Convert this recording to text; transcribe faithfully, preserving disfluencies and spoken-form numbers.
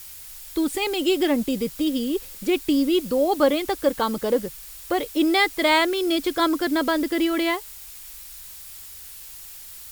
तुसें मिगी गरंटी दित्ती ही जे टीवी दो ब'रें तक्कर कम्म करग पर इ'न्नै त्रै म्हीनें च कम्म करना बंद करी ओड़ेआ ऐ!